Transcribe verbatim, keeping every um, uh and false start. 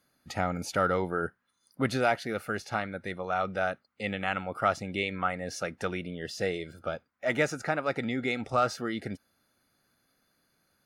town and start over, which is actually the first time that they've allowed that in an Animal Crossing game, minus like deleting your save. But I guess it's kind of like a new game plus where you can